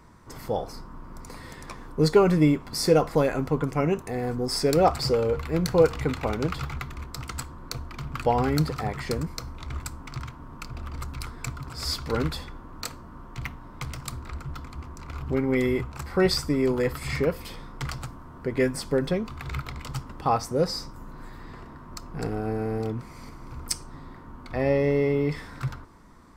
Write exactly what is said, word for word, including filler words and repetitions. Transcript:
to false. Let's go into the setup player input component and we'll set it up. So input component bind action sprint. When we press the left shift, begin sprinting past this. Um, a